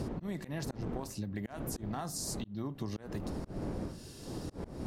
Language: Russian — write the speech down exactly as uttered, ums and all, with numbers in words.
Ну и, конечно же, после облигаций у нас идут уже такие